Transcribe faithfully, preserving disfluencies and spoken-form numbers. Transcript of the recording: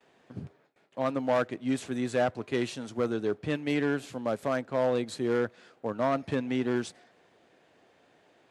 on the market used for these applications, whether they're pin meters from my fine colleagues here or non-pin meters.